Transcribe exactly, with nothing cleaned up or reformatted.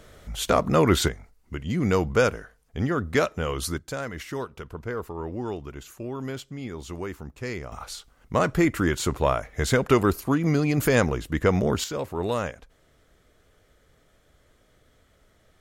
Stop noticing, but you know better. And your gut knows that time is short to prepare for a world that is four missed meals away from chaos. My Patriot Supply has helped over three million families become more self-reliant.